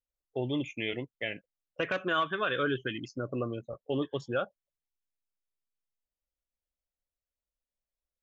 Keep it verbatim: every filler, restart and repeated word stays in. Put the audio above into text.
olduğunu düşünüyorum. Yani tek atmayan A W P var ya, öyle söyleyeyim ismini hatırlamıyorsam. Onu, o silah.